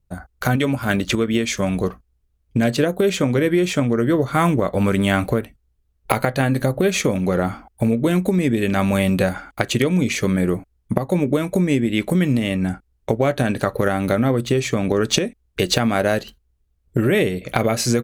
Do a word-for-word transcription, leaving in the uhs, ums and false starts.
kandi omuhandiki w'ebyeshongoro. Nakira kweshongora ebyeshongoro by'obuhangwa omu Runyankore. Akatandika kweshongora omu gw'enkumi ibiri na mwenda akiri omu ishomero mpaka omu gw'enkumi ibiri ikumi n'ena obwo atandika kurangana abo kyeshongoro kye eky'amarari. Ray abasize